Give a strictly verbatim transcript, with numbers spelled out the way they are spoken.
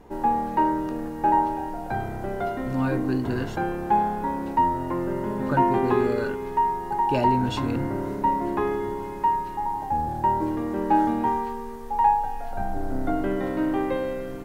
Now I will just configure your Kali machine.